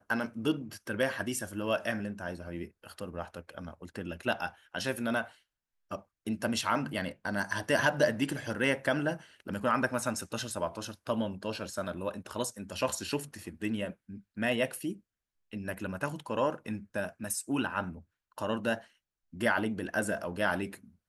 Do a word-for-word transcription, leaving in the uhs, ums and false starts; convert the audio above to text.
انا ضد التربيه الحديثه في اللي هو اعمل اللي انت عايزه يا حبيبي، اختار براحتك، انا قلت لك لا. انا شايف ان انا أه، انت مش عند يعني انا هت... هبدا اديك الحريه الكامله لما يكون عندك مثلا ستاشر سبعتاشر تمنتاشر سنه، اللي هو انت خلاص انت شخص شفت في الدنيا ما يكفي انك لما تاخد قرار انت مسؤول عنه. القرار ده جه عليك بالاذى او جه عليك